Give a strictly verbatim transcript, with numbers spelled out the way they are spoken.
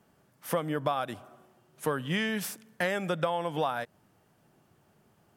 from your body for youth and the dawn of light.